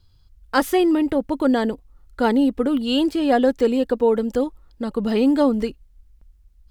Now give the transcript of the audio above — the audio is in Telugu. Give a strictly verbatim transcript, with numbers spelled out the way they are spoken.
అసైన్మెంట్ ఒప్పుకున్నాను, కానీ ఇప్పుడు ఏం చెయ్యాలో తెలియకపోవడంతో నాకు భయంగా ఉంది.